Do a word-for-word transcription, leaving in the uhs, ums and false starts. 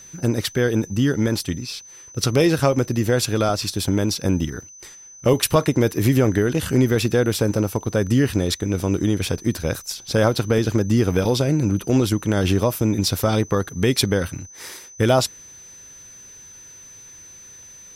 een expert in dier-mensstudies, dat zich bezighoudt met de diverse relaties tussen mens en dier. Ook sprak ik met Vivian Geurlich, universitair docent aan de faculteit Diergeneeskunde van de Universiteit Utrecht. Zij houdt zich bezig met dierenwelzijn en doet onderzoek naar giraffen in safaripark Beekse Bergen. Helaas